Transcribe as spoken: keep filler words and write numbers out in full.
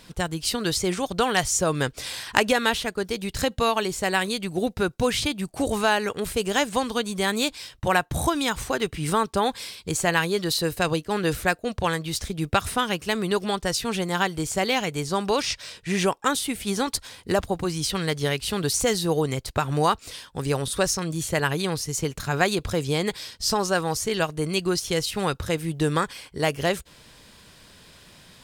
Interdiction de séjour dans la Somme. À Gamache, à côté du Tréport, les salariés du groupe Pochet du Courval ont fait grève vendredi dernier pour la première fois depuis vingt ans. Les salariés de ce fabricant de flacons pour l'industrie du parfum réclament une augmentation générale des salaires et des embauches, jugeant insuffisante la proposition de la direction de seize euros net par mois. Environ soixante-dix salariés ont cessé le travail et préviennent, sans avancer lors des négociations prévues demain, la grève